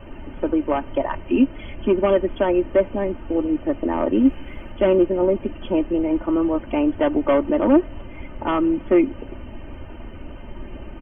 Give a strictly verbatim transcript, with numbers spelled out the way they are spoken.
for Live Life Get Active. She's one of Australia's best-known sporting personalities. Jane is an Olympic champion and Commonwealth Games double gold medalist. Um, so